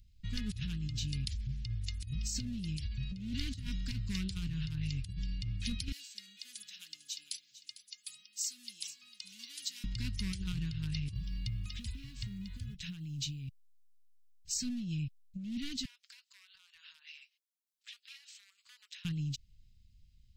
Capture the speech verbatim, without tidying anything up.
तो उठा लीजिए। सुनिए, नीरज आपका कॉल आ रहा है, कृपया फोन को उठा लीजिए। सुनिए, नीरज आपका कॉल आ रहा है, कृपया फोन को उठा लीजिए। सुनिए, नीरज आपका कॉल आ रहा है, कृपया फोन को उठा लीजिए।